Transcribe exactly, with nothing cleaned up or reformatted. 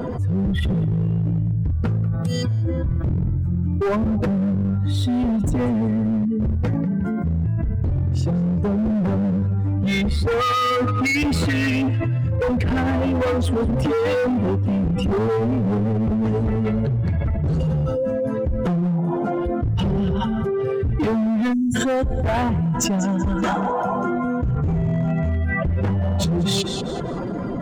走失我的世界，想等了一首提示，等开往春天的地铁。不怕用任何代价，只是